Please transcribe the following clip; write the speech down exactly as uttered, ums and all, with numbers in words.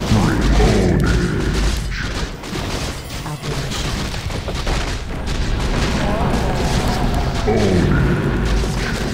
Ownage.